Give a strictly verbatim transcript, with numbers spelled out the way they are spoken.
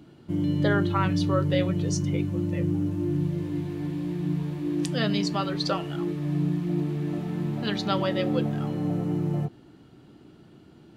there are times where they would just take what they want. And these mothers don't know. And there's no way they would know.